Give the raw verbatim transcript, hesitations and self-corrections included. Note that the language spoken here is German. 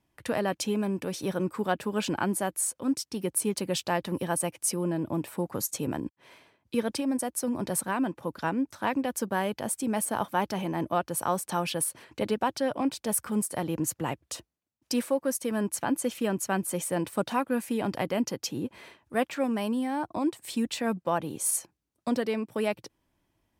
aktueller Themen durch ihren kuratorischen Ansatz und die gezielte Gestaltung ihrer Sektionen und Fokusthemen. Ihre Themensetzung und das Rahmenprogramm tragen dazu bei, dass die Messe auch weiterhin ein Ort des Austausches, der Debatte und des Kunsterlebens bleibt. Die Fokusthemen zwanzig vierundzwanzig sind Photography und Identity, Retromania und Future Bodies. Unter dem Projekt